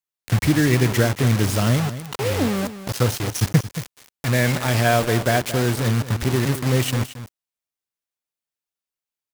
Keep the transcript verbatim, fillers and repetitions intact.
computer-aided drafting and design, mm. associates. And then I have a bachelor's in computer information